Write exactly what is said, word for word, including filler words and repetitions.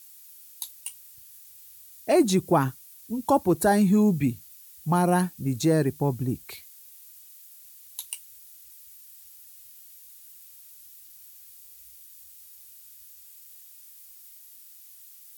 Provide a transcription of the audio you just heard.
E jikwa nkọpụta ihe ubi mara Niger Republic.